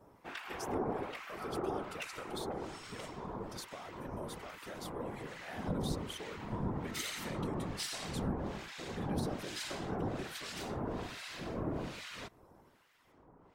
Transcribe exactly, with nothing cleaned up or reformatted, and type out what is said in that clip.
It's the middle of this podcast episode. You know, the spot in most podcasts where you hear an ad of some sort, maybe a thank you to a sponsor, or into something a little different.